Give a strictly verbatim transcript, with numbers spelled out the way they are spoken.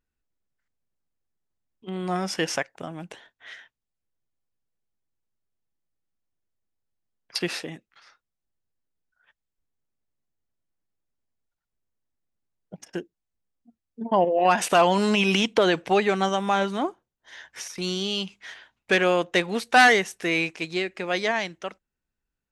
No sé exactamente. Sí, sí. Sí. O hasta un hilito de pollo nada más, ¿no? Sí, pero ¿te gusta este que lle- que vaya en torta?